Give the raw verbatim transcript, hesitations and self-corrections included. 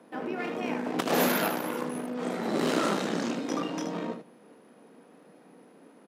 I'll be right there.